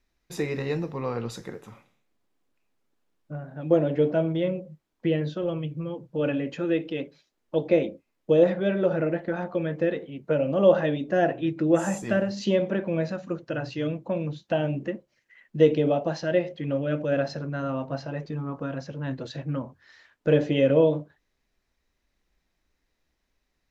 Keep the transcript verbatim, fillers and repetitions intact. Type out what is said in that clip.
Seguiré yendo por lo de los secretos. Ajá. Bueno, yo también pienso lo mismo por el hecho de que, ok, puedes ver los errores que vas a cometer, y, pero no lo vas a evitar y tú vas a estar Sí, siempre con esa frustración constante de que va a pasar esto y no voy a poder hacer nada, va a pasar esto y no voy a poder hacer nada. Entonces, no, prefiero